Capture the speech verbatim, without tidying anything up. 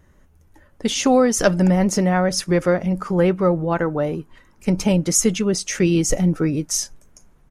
The shores of the Manzanares River and Culebra Waterway contain deciduous trees and reeds.